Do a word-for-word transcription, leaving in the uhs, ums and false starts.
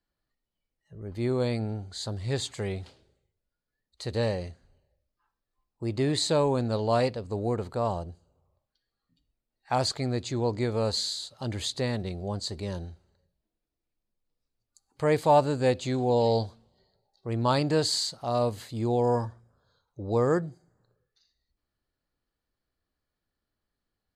reviewing some history today, we do so in the light of the Word of God, asking that you will give us understanding once again. Pray, Father, that you will remind us of your Word,